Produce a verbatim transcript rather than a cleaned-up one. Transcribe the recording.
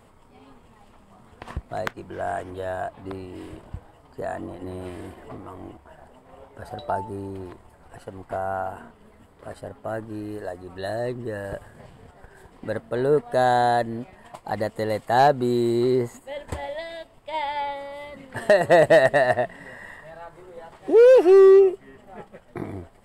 Pagi belanja di Ciani nih, memang pasar pagi S M K, pasar pagi lagi belanja, berpelukan, ada Teletubbies, berpelukan.